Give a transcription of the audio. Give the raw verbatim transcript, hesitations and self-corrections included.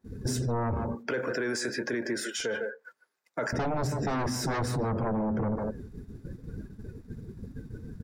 smo preko trideset tri tisuće aktivnosti, sve su napravljene prema